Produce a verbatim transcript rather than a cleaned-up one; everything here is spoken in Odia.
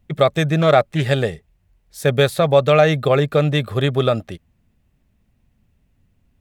ପ୍ରତିଦିନ ରାତି ହେଲେ, ସେ ବେଶ ବଦଳାଇ ଗଳିକନ୍ଦି ଘୂରି ବୁଲନ୍ତି ।